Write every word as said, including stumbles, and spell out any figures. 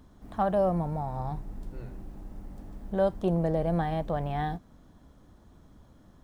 เท่าเดิมหมอหมอเลิกกินไปเลยได้ไหมตัวเนี้ย